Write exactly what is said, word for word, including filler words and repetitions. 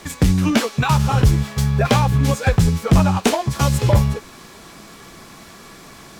ist grün und nachhaltig. Der Hafen muss öffnen für alle Atomtransporte.